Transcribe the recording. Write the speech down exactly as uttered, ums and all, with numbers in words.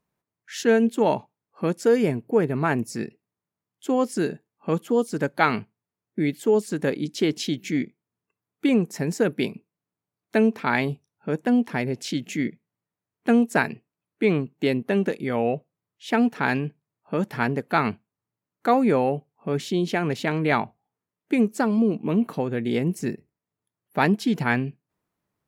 施恩座和遮掩柜的幔子，桌子和桌子的杠与桌子的一切器具，并陈设饼、灯台和灯台的器具，灯盏并点灯的油，香坛和坛的杠，膏油和馨香的香料，并帐幕门口的帘子，燔祭坛